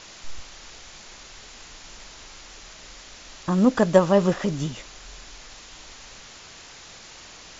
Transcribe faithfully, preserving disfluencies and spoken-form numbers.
а ну ка давай выходи